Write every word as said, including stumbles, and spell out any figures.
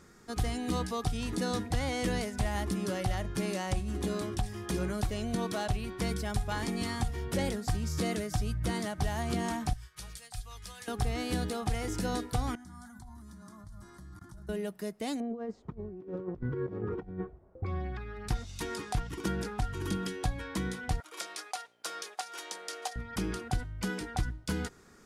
No tengo poquito, pero es gratis bailar pegadito. Yo no tengo pa' abrirte champaña, pero sí cervecita en la playa. Aunque es poco lo que yo te ofrezco con orgullo, todo lo que tengo es tuyo.